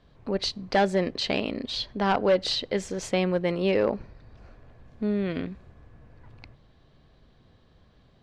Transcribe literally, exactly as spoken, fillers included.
which doesn't change, that which is the same within you. Hmm.